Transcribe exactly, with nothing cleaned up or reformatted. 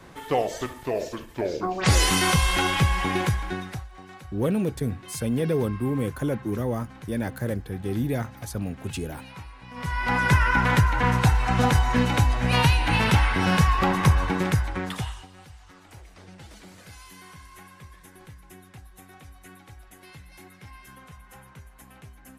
Wani mutum sanye da wando mai kalar ɗorawa yana karanta jarida a saman kujera.